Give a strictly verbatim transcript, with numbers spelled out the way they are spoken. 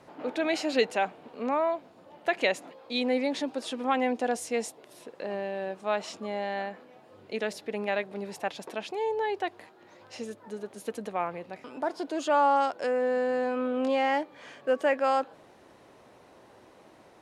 Uczymy się życia. No, tak jest. I największym potrzebowaniem teraz jest e, właśnie ilość pielęgniarek, bo nie wystarcza strasznie. No i tak się zdecydowałam jednak. Bardzo dużo yy, mnie do tego